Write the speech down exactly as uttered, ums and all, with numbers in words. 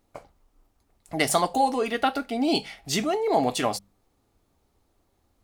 で、そのコードを入れたときに、自分にももちろん